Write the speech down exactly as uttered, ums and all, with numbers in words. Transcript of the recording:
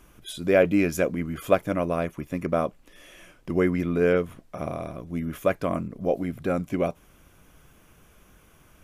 So the idea is that we reflect on our life. We think about the way we live. Uh, we reflect on what we've done throughout